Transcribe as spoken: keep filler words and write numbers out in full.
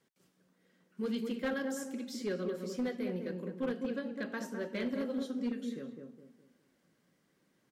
Modificar l'adscripció de l'Oficina Tècnica Corporativa que passa a dependre de la Subdirecció.